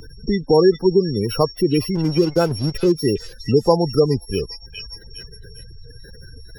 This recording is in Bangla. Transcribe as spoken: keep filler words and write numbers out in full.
পরের প্রজন্মে সবচেয়ে বেশি নিজের গান হিট হয়েছে লোপামুদ্রা মিত্রের।